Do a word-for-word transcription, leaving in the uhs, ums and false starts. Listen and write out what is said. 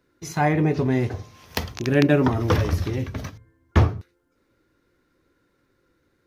इस साइड में तो मैं ग्राइंडर मारूंगा इसके।